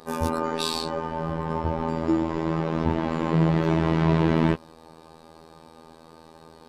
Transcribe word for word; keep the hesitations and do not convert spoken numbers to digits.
Of course.